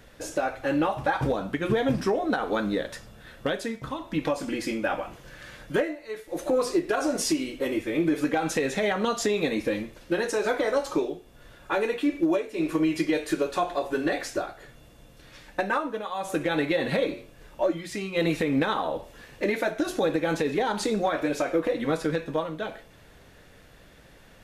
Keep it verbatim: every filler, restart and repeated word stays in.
stuck and not that one, because we haven't drawn that one yet, right? So you can't be possibly seeing that one. Then if, of course, it doesn't see anything, if the gun says, hey, I'm not seeing anything, then it says, okay, that's cool. I'm going to keep waiting for me to get to the top of the next duck. And now I'm going to ask the gun again, hey, are you seeing anything now? And if at this point the gun says, yeah, I'm seeing white, then it's like, okay, you must have hit the bottom duck.